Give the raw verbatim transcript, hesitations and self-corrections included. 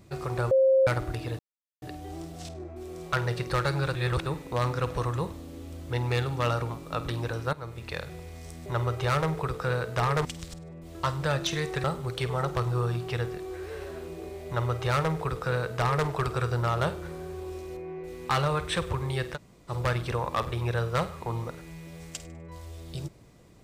கொண்டாடப்படுகிறது. அன்னைக்கு தொடங்குற தொழிலும் வாங்குற பொருளும் மென்மேலும் வளரும் அப்படிங்கிறது தான் நம்பிக்கை. நம்ம தியானம் கொடுக்குற தானம் அந்த ஆச்சரியத்துல முக்கியமான பங்கு வகிக்கிறது. நம்ம தியானம் கொடுக்குற தானம் கொடுக்கறதுனால அளவற்ற புண்ணியத்தை சம்பாதிக்கிறோம் அப்படிங்கிறது தான் உண்மை.